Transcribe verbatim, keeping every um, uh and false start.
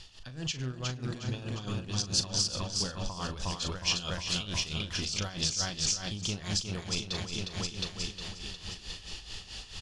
I venture to remind the man of my own business also, whereupon, with an expression of changing increased dryness, he again asked me to wait, to wait, to wait, to wait, to wait.